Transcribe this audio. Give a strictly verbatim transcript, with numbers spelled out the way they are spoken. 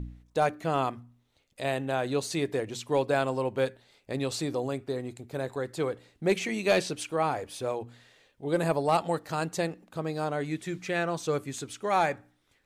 dot com, and uh, you'll see it there. Just scroll down a little bit, and you'll see the link there, and you can connect right to it. Make sure you guys subscribe. So we're going to have a lot more content coming on our YouTube channel, so if you subscribe,